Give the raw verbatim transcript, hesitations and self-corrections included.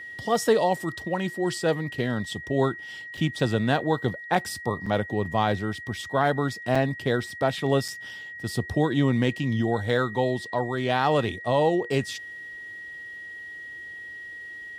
Plus, they offer twenty-four seven care and support. Keeps has a network of expert medical advisors, prescribers, and care specialists to support you in making your hair goals a reality. Oh, it's